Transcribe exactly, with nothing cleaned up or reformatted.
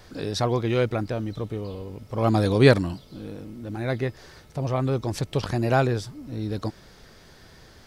Es algo que yo he planteado en mi propio programa de gobierno, de manera que estamos hablando de conceptos generales y de